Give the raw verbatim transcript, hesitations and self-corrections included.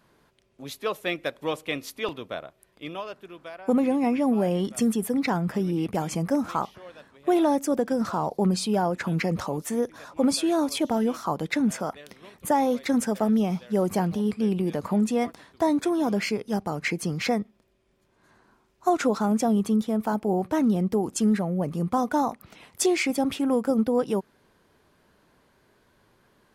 We still think that growth can still do better. In order to do better, 我们仍然认为经济增长可以表现更好。为了做得更好，我们需要重振投资，我们需要确保有好的政策。在政策方面有降低利率的空间，但重要的是要保持谨慎。澳储行将于今天发布半年度金融稳定报告，届时将披露更多有